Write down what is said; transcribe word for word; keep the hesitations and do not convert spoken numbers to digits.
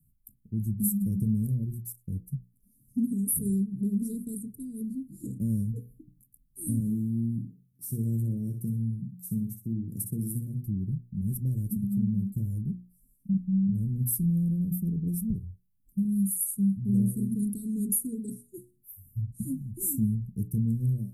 Ou de bicicleta, uhum. meia hora de bicicleta. Sim, bom que já faz o cardio. É. Aí você leva lá, tem, tem tipo, as coisas em natura, mais barato uhum. do que no mercado. Uhum. Né? Muito similar a uma feira brasileira. Nossa, eu vou frequentar muito esse lugar. Sim, eu também ia lá.